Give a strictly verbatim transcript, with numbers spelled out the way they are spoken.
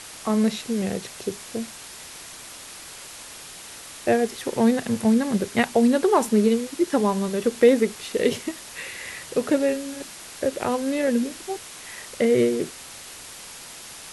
Anlaşılmıyor açıkçası. Evet, hiç oyna oynamadım. Ya, oynadım aslında, yirmi tamamlanıyor. Çok basic bir şey. O kadarını evet, anlıyorum ama, eee